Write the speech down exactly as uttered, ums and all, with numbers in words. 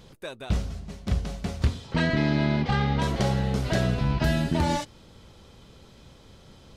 Тогда.